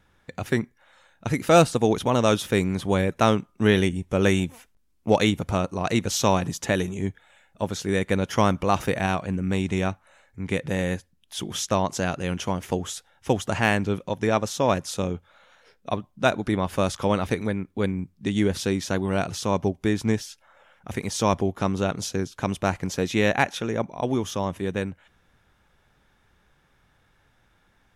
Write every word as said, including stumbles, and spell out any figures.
I think, I think first of all, it's one of those things where don't really believe what either per, like either side is telling you. Obviously, they're going to try and bluff it out in the media and get their sort of stance out there and try and force force the hand of, of the other side. So I, that would be my first comment. I think when, when the U F C say we're out of the Cyborg business, I think if Cyborg comes out and says comes back and says, yeah, actually, I, I will sign for you, then